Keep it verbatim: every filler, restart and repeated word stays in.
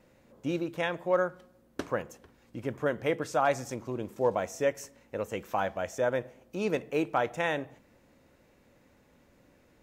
D V camcorder, print. You can print paper sizes including four by six, it'll take five by seven, even eight by ten.